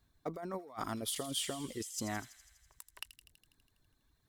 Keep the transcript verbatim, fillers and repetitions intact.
Aba no wɔ ano sorɔnsorɔm esia.